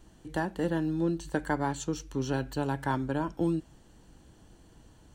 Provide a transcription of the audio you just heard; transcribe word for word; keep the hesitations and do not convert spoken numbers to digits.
En realitat eren munts de cabassos posats a la cambra un